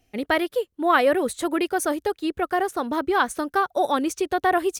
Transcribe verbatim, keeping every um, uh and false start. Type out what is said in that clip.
ଜାଣିପାରେ କି ମୋ ଆୟର ଉତ୍ସଗୁଡ଼ିକ ସହିତ କି ପ୍ରକାର ସମ୍ଭାବ୍ୟ ଆଶଙ୍କା ଓ ଅନିଶ୍ଚିତତା ରହିଛି?